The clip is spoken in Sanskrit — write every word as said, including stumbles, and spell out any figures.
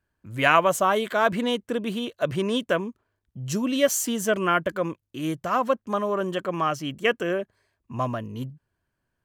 व्यावसायिकाभिनेतृभिः अभिनीतं जूलियस् सीज़र् नाटकम् एतावत् मनोरञ्जकम् आसीत् यत् मम निद्रा